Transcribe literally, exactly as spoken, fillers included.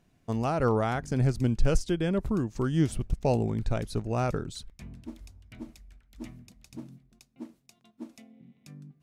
on ladder racks and has been tested and approved for use with the following types of ladders: